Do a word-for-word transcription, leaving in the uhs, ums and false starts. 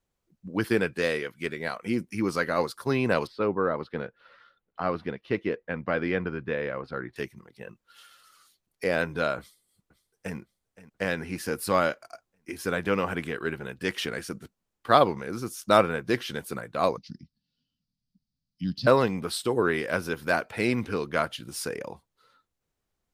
within a day of getting out. He he was like, I was clean, I was sober, I was gonna I was gonna kick it, and by the end of the day, I was already taking them again. And uh, and and and he said, so I he said, I don't know how to get rid of an addiction. I said, the problem is, it's not an addiction, it's an idolatry. You're telling the story as if that pain pill got you the sale.